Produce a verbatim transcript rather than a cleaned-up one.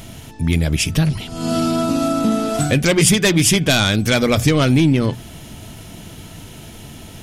viene a visitarme. Entre visita y visita, entre adoración al niño